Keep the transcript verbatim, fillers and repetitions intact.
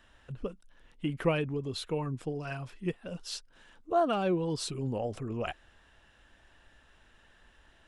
But he cried with a scornful laugh, "Yes, but I will soon alter that."